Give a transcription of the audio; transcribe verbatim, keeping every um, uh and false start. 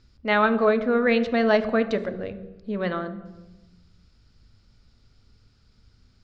Now I'm going to arrange my life quite differently, he went on.